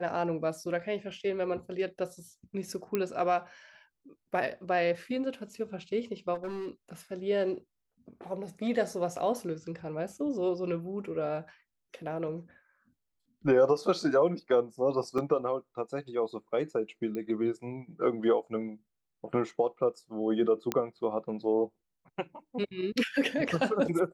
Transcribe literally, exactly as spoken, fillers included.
keine Ahnung was. So, da kann ich verstehen, wenn man verliert, dass es nicht so cool ist. Aber bei, bei vielen Situationen verstehe ich nicht, warum das Verlieren, warum das, wie das sowas auslösen kann, weißt du? So, so eine Wut oder keine Ahnung. Ja, das verstehe ich auch nicht ganz. Ne? Das sind dann halt tatsächlich auch so Freizeitspiele gewesen, irgendwie auf einem, auf einem Sportplatz, wo jeder Zugang zu hat und so. Mhm. Okay, krass.